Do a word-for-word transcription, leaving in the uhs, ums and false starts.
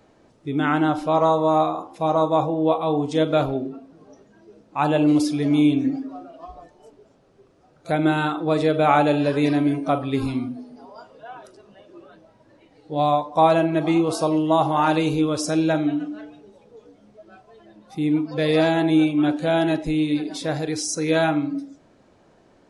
بمعنى فرض فرضه وأوجبه على المسلمين كما وجب على الذين من قبلهم. وقال النبي صلى الله عليه وسلم في بيان مكانة شهر الصيام